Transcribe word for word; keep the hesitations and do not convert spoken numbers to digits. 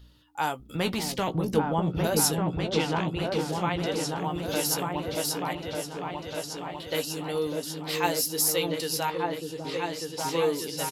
Um, maybe okay. start with the one person. Maybe you know, maybe find it one person, one person, one person that you know has the same desire, has the same